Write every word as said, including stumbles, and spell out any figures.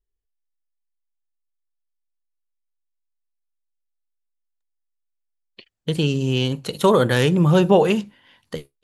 Thế thì sẽ chốt ở đấy nhưng mà hơi vội ấy. Tại